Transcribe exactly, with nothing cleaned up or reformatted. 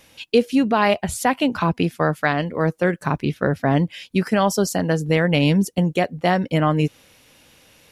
If you buy a second copy for a friend or a third copy for a friend, you can also send us their names and get them in on these